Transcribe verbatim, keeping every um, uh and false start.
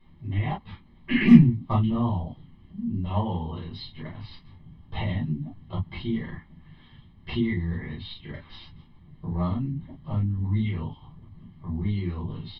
Nap? Annul. Null is stressed. Pen? Appear. Peer is stressed. Run? Unreal. Real is